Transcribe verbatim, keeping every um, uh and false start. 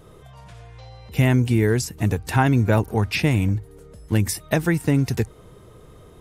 Cam gears and a timing belt or chain links everything to the